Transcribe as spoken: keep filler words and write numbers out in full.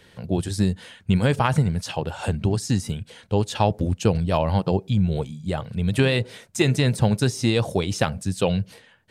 过，就是你们会发现你们吵的很多事情都超不重要，然后都一模一样，你们就会渐渐从这些回想之中